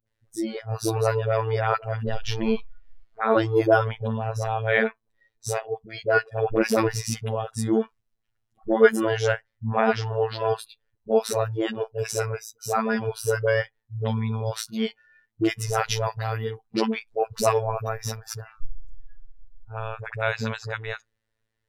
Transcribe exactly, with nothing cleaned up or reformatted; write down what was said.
Z jeho som za ne veľmi rád a vďačný, ale nedá mi to na záver sa opýtať, alebo predstavme si situáciu. Povedzme, že máš možnosť poslať jednu es em es samému sebe do minulosti, keď si začínal kariéru. Čo by obsahovala tá es em eska? Uh, tak tá es em eska by